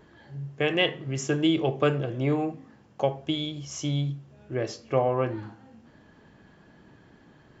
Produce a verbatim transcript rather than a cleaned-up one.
Bennett recently opened a new Kopi C restaurant